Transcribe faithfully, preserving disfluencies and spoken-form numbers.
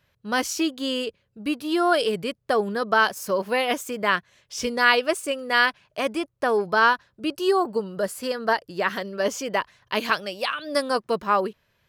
ꯃꯁꯤꯒꯤ video edit ꯇꯧꯅꯕ software ꯑꯁꯤꯅ ꯁꯤꯟꯅꯥꯏꯕꯁꯤꯡꯅ ꯑꯦꯗꯤꯠ ꯇꯧꯕ ꯚꯤꯗꯤꯑꯣꯒꯨꯝꯕ ꯁꯦꯝꯕ ꯌꯥꯍꯟꯕ ꯑꯁꯤꯗ ꯑꯩꯍꯥꯛꯅ ꯌꯥꯝꯅ ꯉꯛꯄ ꯐꯥꯎꯏ ꯫